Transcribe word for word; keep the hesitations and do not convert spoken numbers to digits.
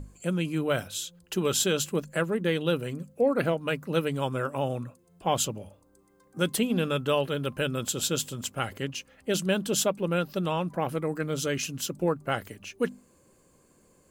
in the U S to assist with everyday living or to help make living on their own possible. The Teen and Adult Independence Assistance Package is meant to supplement the nonprofit organization support package, which